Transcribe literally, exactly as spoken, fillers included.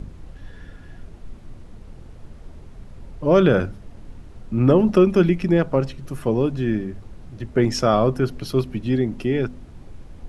Olha, não tanto ali que nem a parte que tu falou de, de pensar alto e as pessoas pedirem que